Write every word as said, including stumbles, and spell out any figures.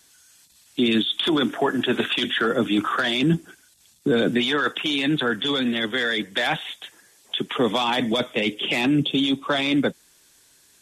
is too important to the future of Ukraine. The, the Europeans are doing their very best to provide what they can to Ukraine, but